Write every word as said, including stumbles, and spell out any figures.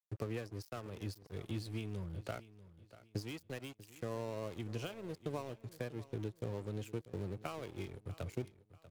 пов'язані саме із, із війною. Так? Звісна річ, що і в державі не існувало цих сервісів до цього, вони швидко виникали і там швидко